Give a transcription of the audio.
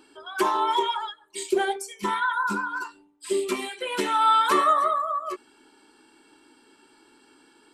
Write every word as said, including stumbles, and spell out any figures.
But now you belong.